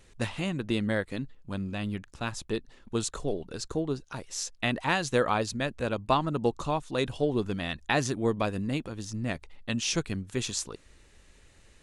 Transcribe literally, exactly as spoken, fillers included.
The hand of the American, when Lanyard clasped it, was cold, as cold as ice, and as their eyes met, that abominable cough laid hold of the man, as it were by the nape of his neck, and shook him viciously.